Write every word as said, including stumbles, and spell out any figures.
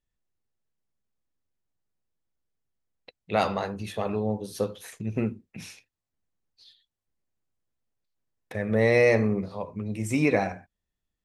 لا، ما عنديش معلومة بالظبط. تمام، هو من جزيرة.